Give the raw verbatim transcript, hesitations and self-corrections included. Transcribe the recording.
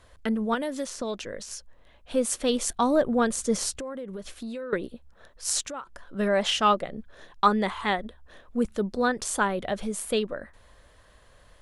And one of the soldiers, his face all at once distorted with fury, struck Vereshchagin on the head with the blunt side of his saber.